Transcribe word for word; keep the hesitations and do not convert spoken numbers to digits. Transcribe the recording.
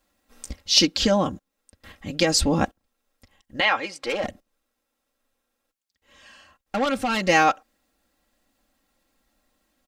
She'd kill him. And guess what? Now he's dead. I want to find out